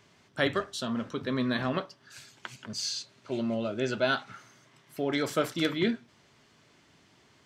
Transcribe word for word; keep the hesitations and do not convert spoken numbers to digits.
paper, so I'm going to put them in the helmet. Let's pull them all out. There's about forty or fifty of you.